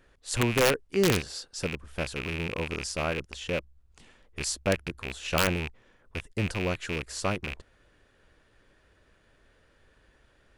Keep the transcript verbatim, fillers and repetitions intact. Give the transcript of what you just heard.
"So there is," said the professor, leaning over the side of the ship, his spectacles shining with intellectual excitement.